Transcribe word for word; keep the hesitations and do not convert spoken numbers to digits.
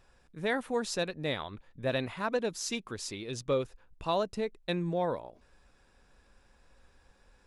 Therefore set it down that an habit of secrecy is both politic and moral.